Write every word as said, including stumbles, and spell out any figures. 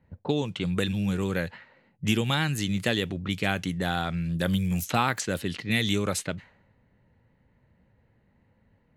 racconti, un bel numero ora di romanzi in Italia pubblicati da, da Minimum Fax, da Feltrinelli, ora sta